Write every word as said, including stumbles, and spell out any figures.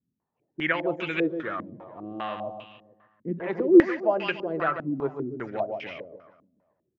He don't listen to this show. Um, it, it's always fun to find out who listens to what show.